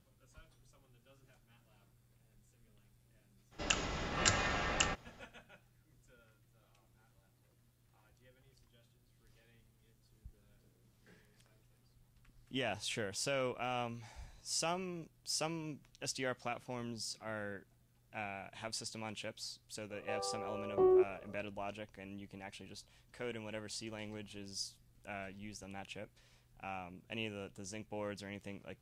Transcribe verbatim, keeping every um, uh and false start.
Aside from someone that doesn't have MATLAB and Simulink and to, to uh, MATLAB, uh, do you have any suggestions for getting into the side of things? Yeah, sure. So um, some some S D R platforms are uh, have system on chips, so that they have some element of uh, embedded logic, and you can actually just code in whatever C language is uh, used on that chip. Um, any of the, the Zynq boards or anything like